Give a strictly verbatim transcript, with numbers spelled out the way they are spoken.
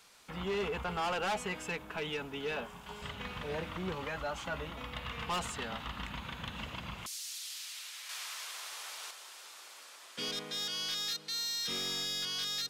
जी ये तो नाल रह सेक सेक खाई जाती है यार की हो गया दस साल बस यार